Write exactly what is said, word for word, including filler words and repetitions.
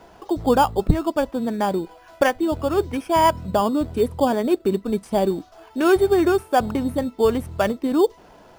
కూడా ఉపయోగపడుతుందన్నారు. ప్రతి ఒక్కరూ దిశ యాప్ డౌన్లోడ్ చేసుకోవాలని పిలుపునిచ్చారు. నూజివీడు సబ్ డివిజన్ పోలీస్ పనితీరు